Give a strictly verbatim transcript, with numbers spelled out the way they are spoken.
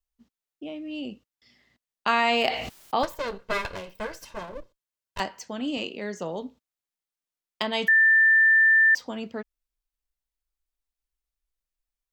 Yay me. I also bought my first home at twenty-eight years old, and I twenty percent